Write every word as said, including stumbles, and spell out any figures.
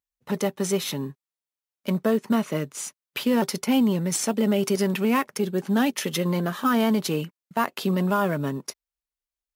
per deposition. In both methods, pure titanium is sublimated and reacted with nitrogen in a high-energy, vacuum environment.